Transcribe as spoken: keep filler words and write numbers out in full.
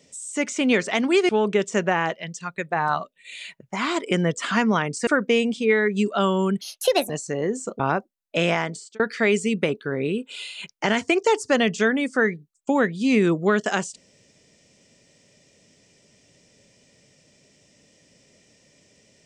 sixteen years. And we will get to that and talk about that in the timeline. So for being here, you own two businesses uh, and Stir Crazy Bakery. And I think that's been a journey for, for you worth us.